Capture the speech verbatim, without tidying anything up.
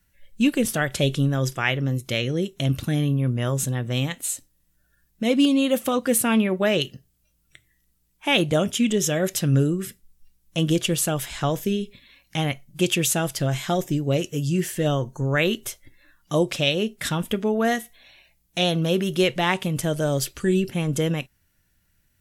You can start taking those vitamins daily and planning your meals in advance. Maybe you need to focus on your weight. Hey, don't you deserve to move and get yourself healthy and get yourself to a healthy weight that you feel great, okay, comfortable with, and maybe get back into those pre-pandemic